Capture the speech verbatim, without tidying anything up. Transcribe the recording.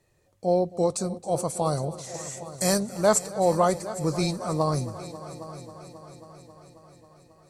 or bottom of a file, and left or right within a line.